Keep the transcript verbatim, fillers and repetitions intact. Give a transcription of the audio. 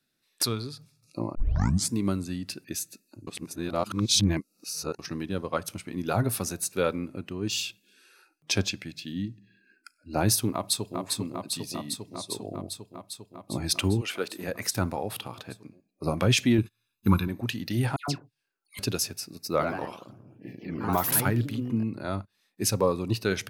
So ist es. Die man sieht, ist, dass im Social-Media-Bereich zum Beispiel in die Lage versetzt werden, durch ChatGPT Leistungen abzurufen, abzurufen, abzurufen, die sie abzurufen, abzurufen, abzurufen, abzurufen, historisch vielleicht eher extern beauftragt hätten. Also ein Beispiel, jemand, der eine gute Idee hat, möchte das jetzt sozusagen auch im Markt feil bieten, ja, ist aber so nicht der